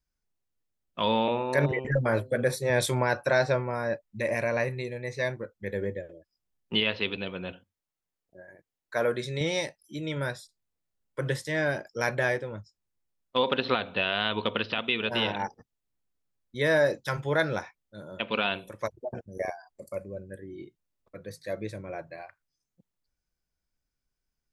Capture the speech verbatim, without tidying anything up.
Kan beda Oh, Mas, pedasnya Sumatera sama daerah lain di Indonesia kan ber- beda-beda Mas. iya sih benar-benar. Nah, kalau di sini ini Mas, pedasnya lada itu Mas. Oh, pedas lada, bukan pedas cabai berarti ya? Nah, ya campuran lah. Heeh. Campuran. Perpaduan ya, perpaduan dari pedas cabai sama lada.